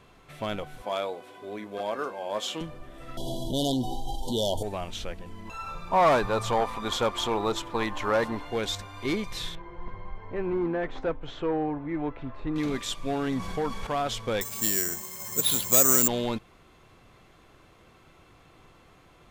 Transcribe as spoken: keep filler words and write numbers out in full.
Find a vial of holy water. Awesome. And I'm, yeah. Hold on a second. Alright, that's all for this episode of Let's Play Dragon Quest eight. In the next episode, we will continue exploring Port Prospect here. This is Veteran Owen.